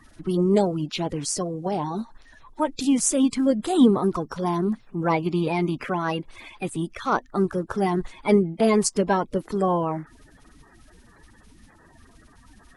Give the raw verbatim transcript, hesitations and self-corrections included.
We know each other so well. What do you say to a game, Uncle Clem?" Raggedy Andy cried, as he caught Uncle Clem and danced about the floor.